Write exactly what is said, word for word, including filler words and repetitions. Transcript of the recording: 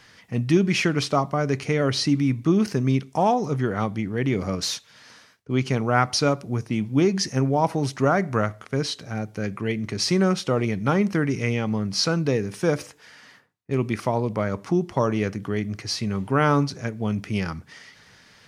And do be sure to stop by the K R C B booth and meet all of your Outbeat radio hosts. The weekend wraps up with the Wigs and Waffles Drag Breakfast at the Graton Casino starting at nine thirty a.m. on Sunday the fifth. It'll be followed by a pool party at the Graton Casino grounds at one p.m.